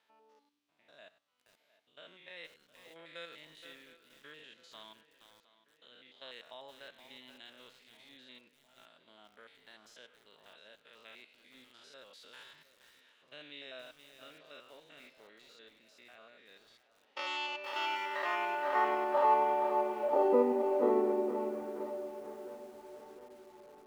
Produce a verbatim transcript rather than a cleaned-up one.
Uh, let me before we go into the bridge of the song, let me play all of that beginning. I know it's confusing uh, when I break it down separately like that, but I get confused myself. So let me uh, let me play the whole thing for you so you can see how it goes.